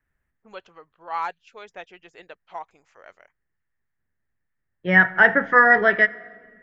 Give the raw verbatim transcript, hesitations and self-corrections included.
too much of a broad choice that you just end up talking forever. Yeah, I prefer like a